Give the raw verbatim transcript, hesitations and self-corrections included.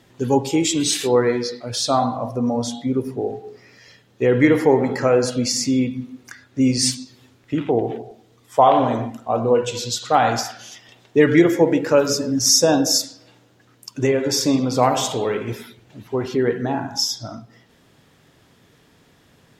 The vocation stories are some of the most beautiful. They are beautiful because we see these people following our Lord Jesus Christ. They're beautiful because, in a sense, they are the same as our story if, if we're here at Mass. Uh,